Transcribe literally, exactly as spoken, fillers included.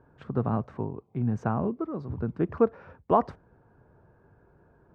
von der Welt von ihnen selber, also von den Entwicklern. Plattformen